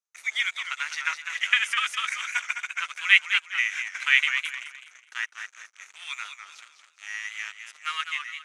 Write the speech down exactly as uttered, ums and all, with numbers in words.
すぎると形だって。そうそうそう。多分それになって帰ります。はいはいはい。そうなんだ。えー、いや、そんなわけで。